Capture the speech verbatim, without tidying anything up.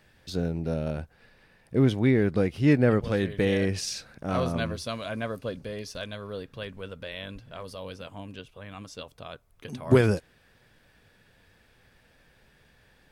And uh, it was weird. Like, he had never played weird, bass. Yeah. Um, I was never some. I never played bass. I never really played with a band. I was always at home just playing. I'm a self-taught guitarist. With it.